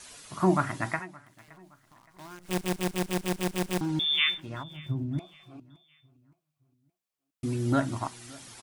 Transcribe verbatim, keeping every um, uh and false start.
không có hạt là cắt kéo thùng ấy mình mượn của họ